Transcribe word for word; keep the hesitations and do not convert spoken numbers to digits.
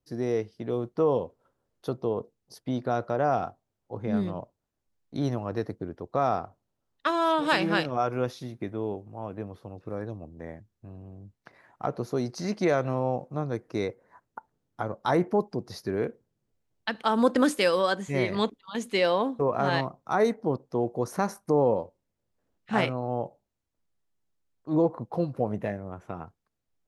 で拾うと、ちょっとスピーカーからお部うん。屋のいいのが出てくるとか、ああ、そういうはいはい。のはあるらしいけど、まあでもそのくらいだもんね。うん。あと、そう、一時期、あの、なんだっけ、ああの、iPod って知ってる？あ、あ、持ってましたよ。私、持っねえ。てましたよ。そう、あはい。の、iPod をこう挿すと、あはい。の、動くコンポみたいのがさ、